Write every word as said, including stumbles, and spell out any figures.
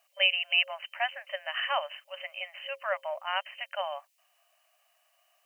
Lady Mabel's presence in the house was an insuperable obstacle.